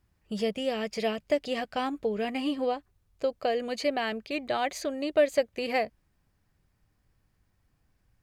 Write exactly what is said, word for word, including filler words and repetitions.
यदि आज रात तक यह काम पूरा नहीं हुआ तो कल मुझे मैम की डांट सुननी पड़ सकती है।